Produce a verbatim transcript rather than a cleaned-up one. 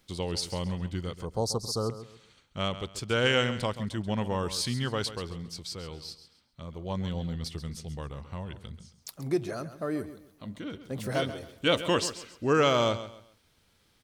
which is always fun when we do that for a Pulse episode. Uh, but today I am talking to one of our senior vice presidents of sales, uh, the one, the only Mister Vince Lombardo. How are you, Vince? I'm good, John. How are you? I'm good. Thanks I'm for good. having me. Yeah, of course. We're uh,